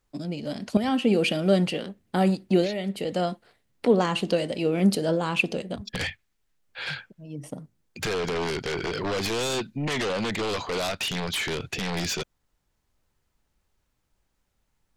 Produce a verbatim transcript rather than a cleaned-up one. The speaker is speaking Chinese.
同个理论，同样是有神论者啊，有的人觉得不拉是对的，有人觉得拉是对的，对，有意思。对对对对对，我觉得那个人的给我的回答挺有趣的，挺有意思的。